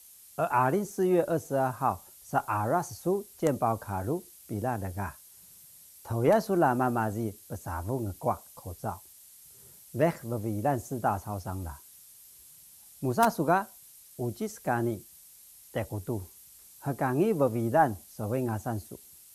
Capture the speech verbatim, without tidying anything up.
而阿历四月二十二号是阿拉斯苏健保卡路比拉那个，头一数拉妈妈是不啥物个挂口罩，weg不为咱四大超商啦。穆萨苏个有几十个呢？在古都，和讲伊不为咱所谓亚善数。